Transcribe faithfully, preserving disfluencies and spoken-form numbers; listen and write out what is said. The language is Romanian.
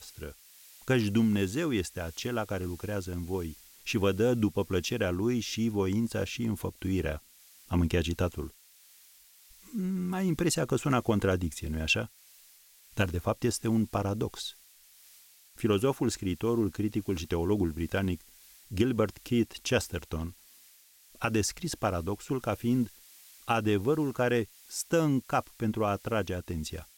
căci Dumnezeu este acela care lucrează în voi și vă dă după plăcerea Lui și voința și înfăptuirea. Am încheiat citatul. Ai impresia că sună contradicție, nu-i așa? Dar de fapt este un paradox. Filozoful, scriitorul, criticul și teologul britanic Gilbert Keith Chesterton a descris paradoxul ca fiind adevărul care stă în cap pentru a atrage atenția.